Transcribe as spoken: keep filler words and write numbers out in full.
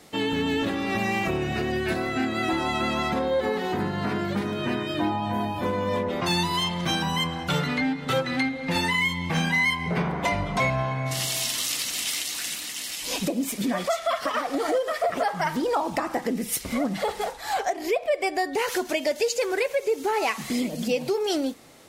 Denise, vino aici. Hai, nu, nu, vino odată când îți spun. Repede, dacă pregătește-mi repede baia. Bine, bine. E duminică.